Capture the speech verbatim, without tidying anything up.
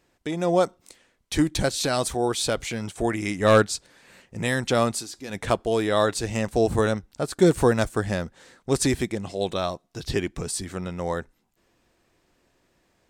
But you know what? Two touchdowns, four receptions, forty-eight yards. And Aaron Jones is getting a couple of yards, a handful for him. That's good for enough for him. Let's see if he can hold out the titty pussy from the Nord.